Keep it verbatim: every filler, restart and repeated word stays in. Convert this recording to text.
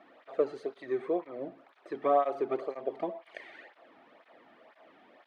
face à ce petit défaut, mais bon, c'est pas, c'est pas très important.